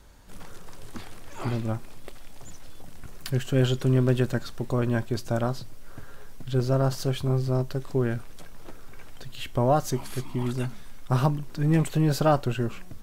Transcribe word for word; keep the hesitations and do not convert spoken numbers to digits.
Dobra. Już czuję, że tu nie będzie tak spokojnie jak jest teraz. Że zaraz coś nas zaatakuje. To jakiś pałacyk taki widzę. Aha, nie wiem, czy to nie jest ratusz już.